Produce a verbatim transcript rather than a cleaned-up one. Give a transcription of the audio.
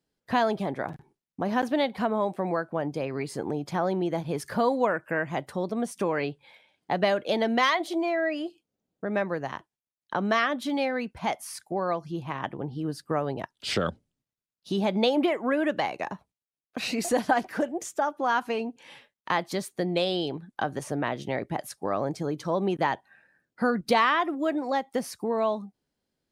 Kyle and Kendra. My husband had come home from work one day recently telling me that his co-worker had told him a story about an imaginary, remember that, imaginary pet squirrel he had when he was growing up. Sure. He had named it Rutabaga. She said, I couldn't stop laughing at just the name of this imaginary pet squirrel until he told me that her dad wouldn't let the squirrel